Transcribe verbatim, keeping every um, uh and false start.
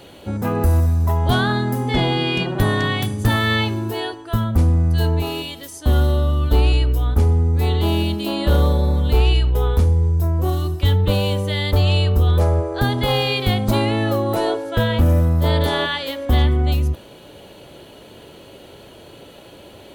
One day my time will come to be the solely one, really the only one who can please anyone. A day that you will find that I have left things.